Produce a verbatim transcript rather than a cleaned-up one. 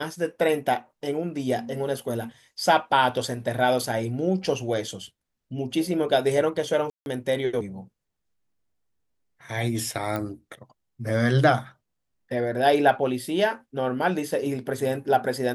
más de treinta en un día en una escuela. Zapatos enterrados ahí, muchos huesos, muchísimo que dijeron que eso era un cementerio vivo. Ay, santo. De verdad. De verdad, y la policía normal dice, y el presidente, la presidenta